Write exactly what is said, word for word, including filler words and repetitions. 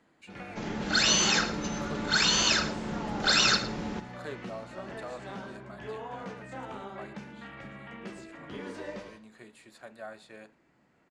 可以不要上，交的费用也蛮简单的，只会花一点时间。所以你可以去参加一些